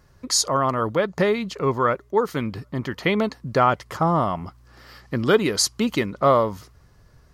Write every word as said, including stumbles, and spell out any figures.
Links are on our webpage over at orphaned entertainment dot com. And Lydia, speaking of